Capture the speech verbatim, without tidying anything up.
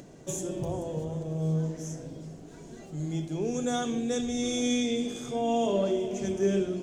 سپاس. میدونم نمیخوای که دل